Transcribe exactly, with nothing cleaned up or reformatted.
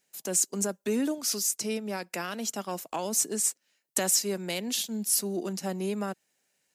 dass unser Bildungssystem ja gar nicht darauf aus ist, dass wir Menschen zu Unternehmern